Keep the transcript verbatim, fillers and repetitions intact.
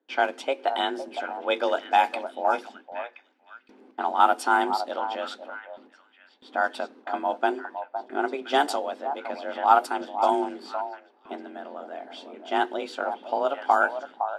Try to take the ends and sort of wiggle it back and forth. And a lot of times it'll just start to come open. You want to be gentle with it because there's a lot of times bones in the middle of there. So you gently sort of pull it apart.